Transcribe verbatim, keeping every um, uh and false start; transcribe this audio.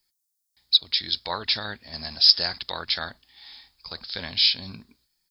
So we'll choose bar chart and then a stacked bar chart. Click Finish, and